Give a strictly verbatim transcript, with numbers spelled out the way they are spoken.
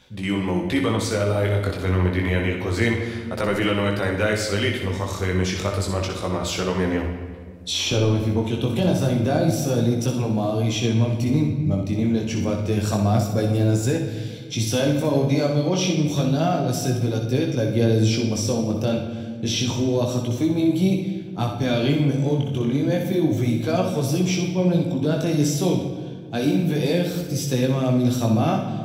דיון מהותי בנושא הלילה, כתבנו המדיני יניר קוזין. אתה מביא לנו את העמדה הישראלית נוכח משיכת הזמן של חמאס. שלום יניר. שלום אפי, בוקר טוב. כן, אז העמדה הישראלית צריך לומר היא שממתינים, ממתינים לתשובת חמאס בעניין הזה, שישראל כבר הודיעה מראש שהיא מוכנה לשאת ולתת, להגיע לאיזשהו משא ומתן לשחרור החטופים, אם כי הפערים מאוד גדולים אפי, ובעיקר חוזרים שוב פעם לנקודת היסוד, האם ואיך תסתיים המלחמה,